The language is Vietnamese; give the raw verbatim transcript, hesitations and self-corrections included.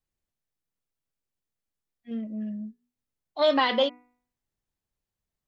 Ừ, ừ. Ê bà đi